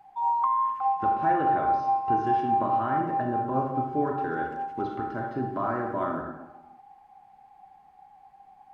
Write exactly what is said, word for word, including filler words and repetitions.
The pilot house, positioned behind and above the fore turret, was protected by a armor.